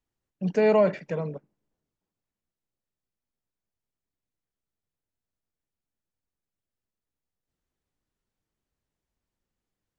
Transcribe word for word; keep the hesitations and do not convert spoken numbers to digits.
انت ايه رايك في الكلام ده؟